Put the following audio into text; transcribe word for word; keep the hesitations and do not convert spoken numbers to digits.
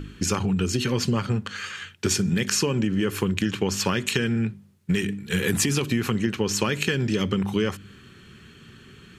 die Sache unter sich ausmachen. Das sind Nexon, die wir von Guild Wars zwei kennen. Nee, äh, N C Soft, die wir von Guild Wars zwei kennen, die aber in Korea